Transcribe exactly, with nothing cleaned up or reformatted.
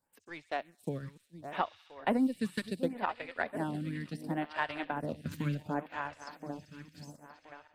reset for health. I think this is such a big topic right now, and we were just kind of chatting about it before the podcast.